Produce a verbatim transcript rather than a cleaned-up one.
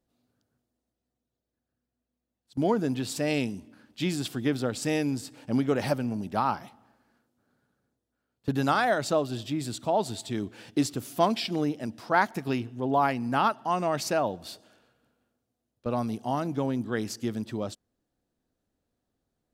It's more than just saying Jesus forgives our sins and we go to heaven when we die. To deny ourselves as Jesus calls us to is to functionally and practically rely not on ourselves, but on the ongoing grace given to us